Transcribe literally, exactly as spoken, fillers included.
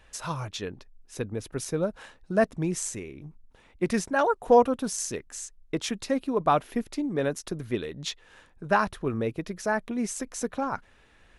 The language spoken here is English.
"Sergeant," said Miss Priscilla, "let me see. It is now a quarter to six. It should take you about fifteen minutes to the village. That will make it exactly six o'clock."